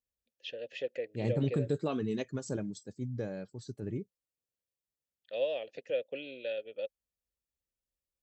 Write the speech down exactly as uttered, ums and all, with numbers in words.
شغال في شركة يعني كبيرة أنت ممكن وكده. تطلع من هناك مثلًا مستفيد فرصة تدريب؟ آه، على فكرة كل بيبقى